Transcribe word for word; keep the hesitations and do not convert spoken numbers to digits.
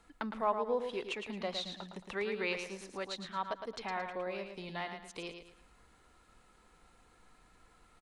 and probable future condition of the three races which inhabit the territory of the United States.